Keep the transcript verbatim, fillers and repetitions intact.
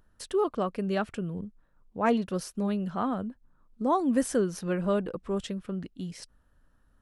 It's two o'clock in the afternoon. While it was snowing hard, long whistles were heard approaching from the east.